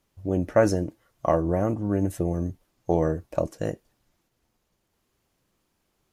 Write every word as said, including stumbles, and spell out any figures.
when present, are round reniform or peltate.